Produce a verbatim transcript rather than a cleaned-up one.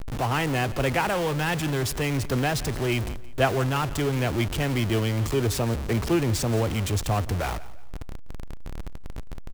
behind that, but I got to imagine there's things domestically that we're not doing that we can be doing, including some, including some of what you just talked about.